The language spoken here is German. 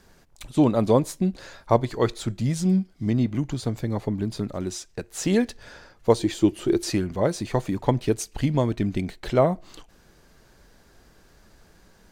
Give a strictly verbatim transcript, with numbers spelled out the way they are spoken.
So, und ansonsten habe ich euch zu diesem Mini-Bluetooth-Empfänger vom Blinzeln alles erzählt, was ich so zu erzählen weiß. Ich hoffe, ihr kommt jetzt prima mit dem Ding klar.